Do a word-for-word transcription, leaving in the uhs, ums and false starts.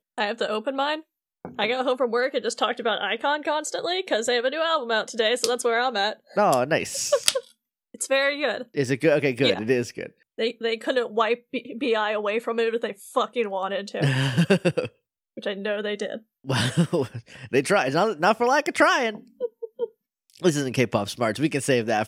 I have to open mine. I got home from work and just talked about iKON constantly because they have a new album out today, so that's where I'm at. Oh, nice. It's very good. Is it good? Okay, good. Yeah. It is good. They they couldn't wipe B- BI away from it if they fucking wanted to. Which I know they did. Well, they tried. Not, not for lack of trying. This isn't K-Pop Smarts. We can save that